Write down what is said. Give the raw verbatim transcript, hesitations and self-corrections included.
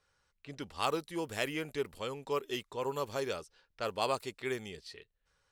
কিন্তু ভারতীয় ভ্যারিয়েন্টের ভয়ঙ্কর এই করোনা ভাইরাস তার বাবাকে কেড়ে নিয়েছে